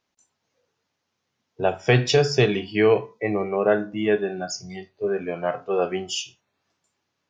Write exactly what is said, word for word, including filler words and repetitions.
La fecha se eligió en honor al día del nacimiento de Leonardo da Vinci.